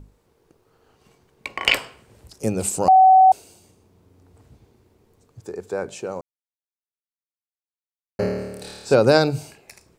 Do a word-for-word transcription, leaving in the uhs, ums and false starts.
in the front, if, the, if that's showing. So then